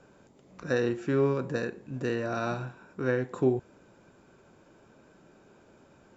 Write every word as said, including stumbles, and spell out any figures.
I feel that they are very cool